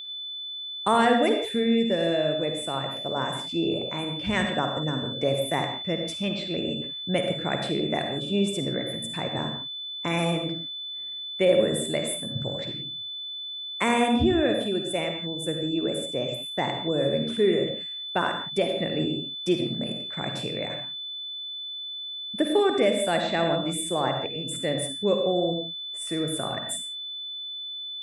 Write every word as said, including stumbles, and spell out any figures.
I went through the website for last year and counted up the number of deaths that potentially met the criteria that was used in the reference paper, and there was less than forty. And here are a few examples of the U S deaths that were included, but definitely didn't meet the criteria. The four deaths I show on this slide, for instance, were all suicides.